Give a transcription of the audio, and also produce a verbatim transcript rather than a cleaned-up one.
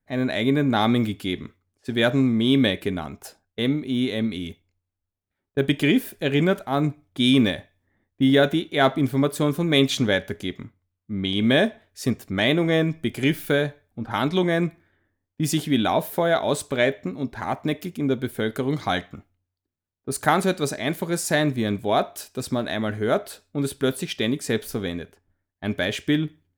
einen eigenen Namen gegeben. Sie werden Meme genannt. M E M E. Der Begriff erinnert an Gene, die ja die Erbinformation von Menschen weitergeben. Meme sind Meinungen, Begriffe und Handlungen, die sich wie Lauffeuer ausbreiten und hartnäckig in der Bevölkerung halten. Das kann so etwas Einfaches sein wie ein Wort, das man einmal hört und es plötzlich ständig selbst verwendet. Ein Beispiel: